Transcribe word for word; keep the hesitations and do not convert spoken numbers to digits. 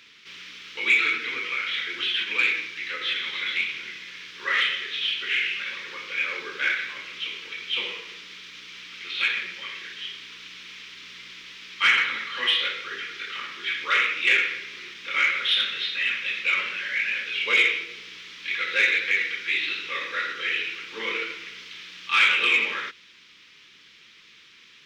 But we couldn't do it last night. It was too late because, you know what I mean, the Russians get suspicious and they wonder what the hell we're backing off and so forth and so on. The second point is, I'm not going to cross that bridge with the Congress right yet that I'm going to send this damn thing down there and have this wait because they can pick it to pieces and put up reservations with Rhoda. I'm a little more